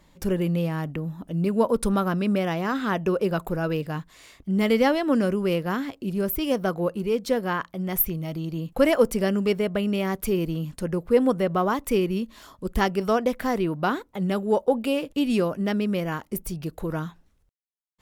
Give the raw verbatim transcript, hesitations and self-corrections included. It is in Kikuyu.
turere-inĩ ya andũ nĩguo ũtũmaga mĩmera ya handũ ĩgakũra wega. Na rĩrĩa wĩ mũnoru wega, irio cigethagwo irĩ njega na cina riri. Kũrĩ ũtiganu mĩthemba-inĩ ya tĩri, tondũ kwĩ mũthemba wa tĩri ũtangĩthondeka rĩũmba, naguo ũngĩ irio na mĩmera itingĩkũra.